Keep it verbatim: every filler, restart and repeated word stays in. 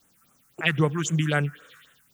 ayat dua puluh sembilan.